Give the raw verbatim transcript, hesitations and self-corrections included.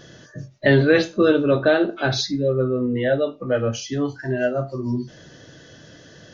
El resto del brocal ha sido redondeado por la erosión generada por múltiples.